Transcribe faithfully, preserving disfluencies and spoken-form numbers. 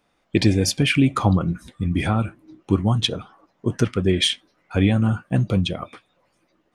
It is especially common in Bihar, Purvanchal, Uttar Pradesh, Haryana and Punjab.